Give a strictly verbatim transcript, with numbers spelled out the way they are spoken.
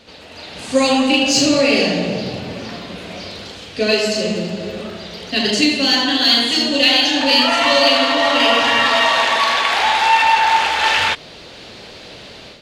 From Victoria goes to number two five nine, Silkwood Angel wins for the